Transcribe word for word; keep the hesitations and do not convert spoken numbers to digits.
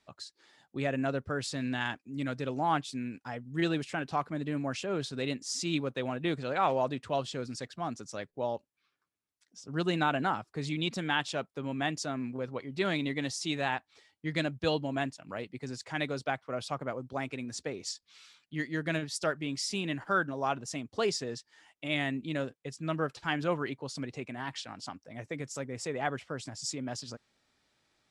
We had another person that, you know, did a launch, and I really was trying to talk them into doing more shows. So they didn't see what they want to do. Cause they're like, oh, well, I'll do twelve shows in six months. It's like, well, it's really not enough, because you need to match up the momentum with what you're doing. And you're going to see that you're going to build momentum, right? Because it kind of goes back to what I was talking about with blanketing the space. You're, you're going to start being seen and heard in a lot of the same places. And, you know, it's number of times over equals somebody taking action on something. I think it's like they say, the average person has to see a message like